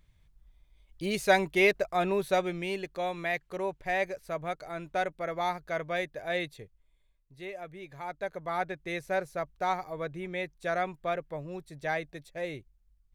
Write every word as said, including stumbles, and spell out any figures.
ई सङ्केत अणुसभ मिल कऽ मैक्रोफैग सभक अन्तर्प्रवाह करबैत अछि, जे अभिघातक बाद तेसर सप्ताह अवधिमे चरम पर पहुँच जाइत छै।